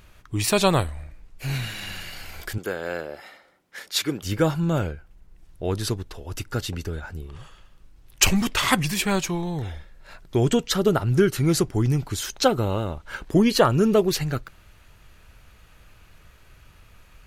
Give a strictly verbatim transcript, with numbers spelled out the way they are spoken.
의사잖아요. 근데 지금 네가 한 말 어디서부터 어디까지 믿어야 하니? 전부 다 믿으셔야죠. 너조차도 남들 등에서 보이는 그 숫자가 보이지 않는다고 생각...